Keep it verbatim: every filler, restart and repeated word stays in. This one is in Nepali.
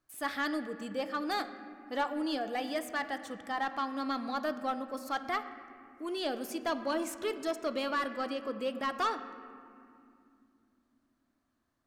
सहानुभूति देखाउन र उनीहरूलाई यसबाट छुटकारा पाउनमा मद्दत गर्नुको सट्टा उनीहरूसित बहिष्कृत जस्तो व्यवहार गरिएको देख्दा त